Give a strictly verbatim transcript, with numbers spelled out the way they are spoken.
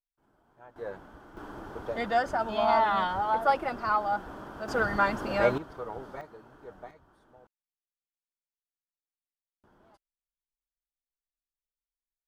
It does have a yeah, lot. It's like an Impala. That's what it reminds me of. And you put a whole bag of, you get a bag